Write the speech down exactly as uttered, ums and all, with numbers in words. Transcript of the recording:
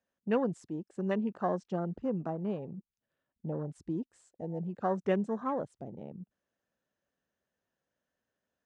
No one speaks, and then he calls John Pym by name. No one speaks, and then he calls Denzel Hollis by name.